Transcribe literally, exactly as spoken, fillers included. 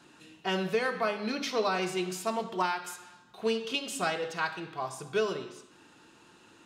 and thereby neutralizing some of black's queen-king side attacking possibilities.